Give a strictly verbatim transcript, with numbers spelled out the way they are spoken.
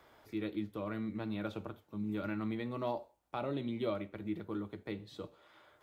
il Toro in maniera soprattutto migliore. Non mi vengono parole migliori per dire quello che penso.